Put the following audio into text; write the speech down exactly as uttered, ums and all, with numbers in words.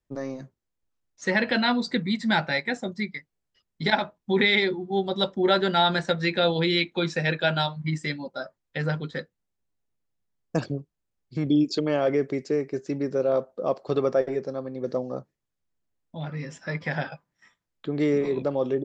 नहीं है। शहर का नाम उसके बीच में आता है क्या सब्जी के? या पूरे वो मतलब पूरा जो नाम है सब्जी का वही एक कोई शहर का नाम ही सेम होता है, ऐसा कुछ है? बीच में, आगे पीछे, किसी भी तरह आप, आप खुद बताइए, इतना मैं नहीं बताऊंगा। और ऐसा है क्या? क्योंकि तो एकदम ऑलरेडी